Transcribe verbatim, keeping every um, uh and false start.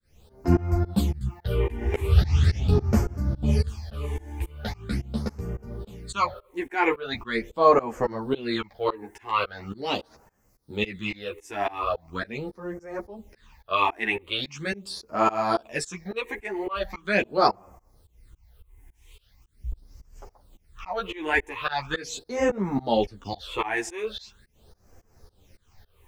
So, you've got a really great photo from a really important time in life. Maybe it's a wedding, for example, uh, an engagement, uh, a significant life event. Well, how would you like to have this in multiple sizes?